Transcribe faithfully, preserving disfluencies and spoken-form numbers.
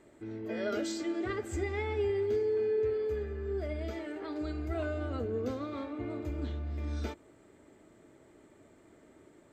Or should I tell you where I went wrong?